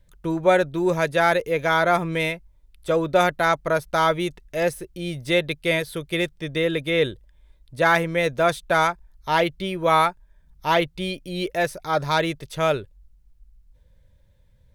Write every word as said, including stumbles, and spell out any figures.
अक्टूबर दू हजार एगारहमे, चौदहटा प्रस्तावित एसइजेडकेँ स्वीकृति देल गेल, जाहिमे दसटा आइटी वा आइटीइएस आधारित छल।